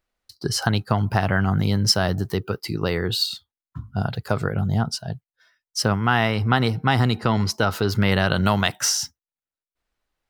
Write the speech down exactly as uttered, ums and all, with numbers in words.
this honeycomb pattern on the inside that they put two layers uh, to cover it on the outside. So my my my honeycomb stuff is made out of Nomex.